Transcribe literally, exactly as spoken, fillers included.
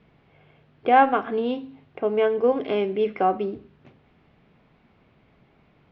Dal Makhani Tom Yam Goong and Beef Galbi